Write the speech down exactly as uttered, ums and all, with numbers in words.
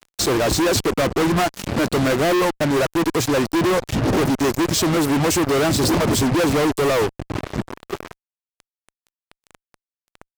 εργασίας και το απόγευμα με το μεγάλο πανηρατήρικο συλλαλητήριο για την διεκδίκηση ενός δημόσιου δωρεάν συστήματος υγείας για όλο το λαό.